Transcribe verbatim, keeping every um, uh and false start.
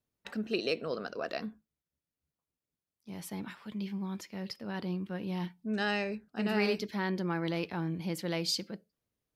completely ignore them at the wedding. Yeah, same. I wouldn't even want to go to the wedding, but yeah. No, I know. It would really depend on my relate on his relationship with